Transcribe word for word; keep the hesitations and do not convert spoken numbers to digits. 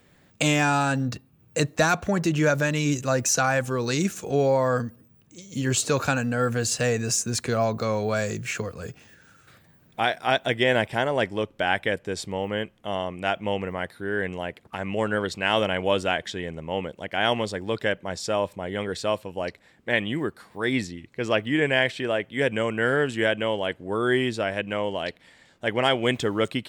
And at that point, did you have any like sigh of relief, or you're still kind of nervous? Hey, this this could all go away shortly. I, I again, I kind of like look back at this moment, um, that moment in my career, and like I'm more nervous now than I was actually in the moment. Like I almost like look at myself, my younger self, of like, man, you were crazy, because like you didn't actually like you had no nerves, you had no like worries. I had no like like when I went to rookie